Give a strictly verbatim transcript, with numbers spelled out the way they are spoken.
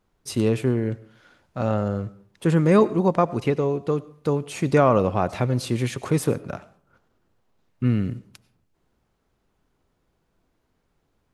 企业是，嗯、就是没有，如果把补贴都都都去掉了的话，他们其实是亏损的。嗯，